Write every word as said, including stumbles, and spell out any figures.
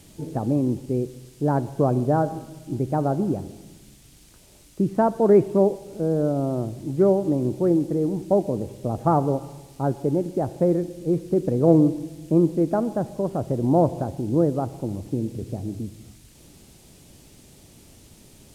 precisamente la actualidad de cada día. Quizá por eso eh, yo me encuentre un poco desplazado al tener que hacer este pregón entre tantas cosas hermosas y nuevas como siempre se han dicho.